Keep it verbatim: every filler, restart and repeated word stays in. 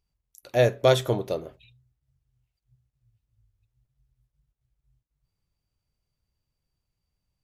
Evet, başkomutanı.